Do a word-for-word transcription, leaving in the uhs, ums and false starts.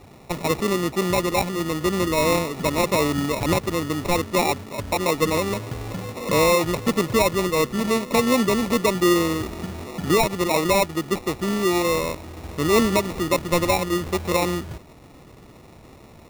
حريصين ان يكون النادي الاهلي من ضمن الجامعات او الاماكن اللي بنشارك فيها ابطالنا وزمايلنا وبنحتفل فيها بيوم القتيل. وكان يوم جميل جدا بيعجب الاولاد وبيتبسطوا فيه، ونقول لمجلس اداره النادي الاهلي شكرا